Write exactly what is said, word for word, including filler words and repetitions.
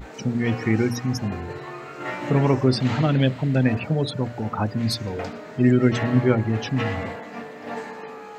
종류의 괴를 생산한다. 그러므로 그것은 하나님의 판단에 혐오스럽고 가증스러워 인류를 정죄하기에 충분하다.